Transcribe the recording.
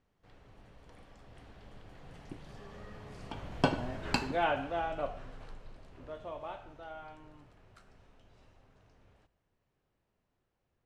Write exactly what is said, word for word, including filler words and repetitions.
Đấy, trứng gà chúng ta đập, chúng ta cho bát, chúng ta